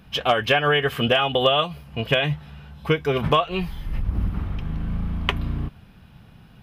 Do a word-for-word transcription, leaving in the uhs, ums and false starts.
our generator from down below. Okay, quick little button.